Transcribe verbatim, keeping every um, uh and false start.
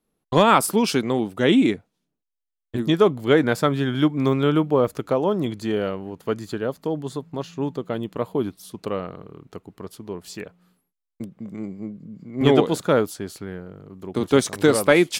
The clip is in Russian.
А, слушай, ну в ГАИ. Это не только в ГАИ, на самом деле, в люб... ну, на любой автоколонне, где вот водители автобусов, маршруток, они проходят с утра такую процедуру, все. Не ну, допускаются, если вдруг... То, то есть кто стоит